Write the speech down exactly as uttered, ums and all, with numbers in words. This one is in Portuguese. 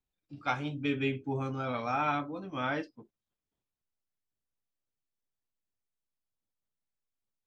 Um carrinho de bebê empurrando ela lá, bom demais, pô.